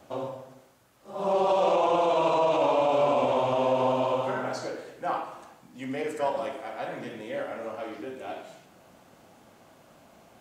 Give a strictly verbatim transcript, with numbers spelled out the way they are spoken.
Oh, very nice, good. Now, you may have felt like, I, I didn't get in the air. I don't know how you did that.